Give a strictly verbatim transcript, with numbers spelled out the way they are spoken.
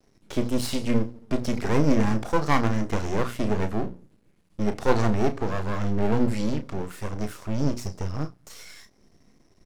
qui est issu d'une petite graine. Il a un programme à l'intérieur, figurez-vous. Il est programmé pour avoir une longue vie, pour faire des fruits, et cetera.